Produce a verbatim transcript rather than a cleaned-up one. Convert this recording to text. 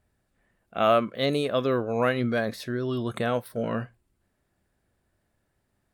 Um, any other running backs to really look out for?